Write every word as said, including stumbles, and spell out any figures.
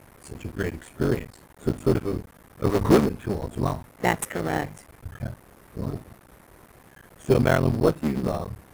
such a great experience. So it's sort of a, a recruitment tool as well. That's correct. Okay. Wonderful. So, Marilyn, what do you love